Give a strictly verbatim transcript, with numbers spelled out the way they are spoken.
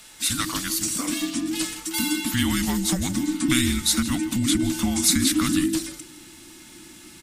시작하겠습니다. 비오이 방송은 매일 새벽 두 시부터 세 시까지